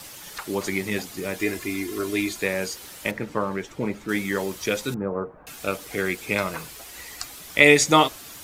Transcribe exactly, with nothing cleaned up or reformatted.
Once again, his identity released as and confirmed as twenty-three-year-old Justin Miller of Perry County. And it's not